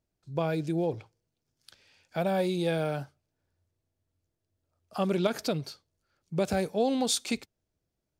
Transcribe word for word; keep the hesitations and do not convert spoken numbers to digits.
by the wall. And I, uh, I'm reluctant, but I almost kicked